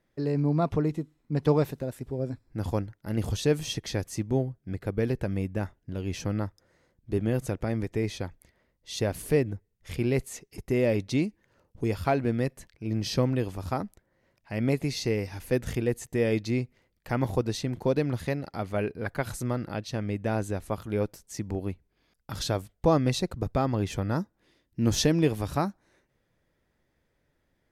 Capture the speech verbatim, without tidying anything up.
למהומה פוליטית מטורפת על הסיפור הזה. נכון. אני חושב שכשהציבור מקבל את המידע לראשונה במרץ אלפיים ותשע, שהפד חילץ את איי איי ג'י, הוא יכל באמת לנשום לרווחה. האמת היא שהפד חילץ את איי איי ג'י כמה חודשים קודם לכן, אבל לקח זמן עד שהמידע הזה הפך להיות ציבורי. עכשיו, פה המשק בפעם הראשונה נושם לרווחה,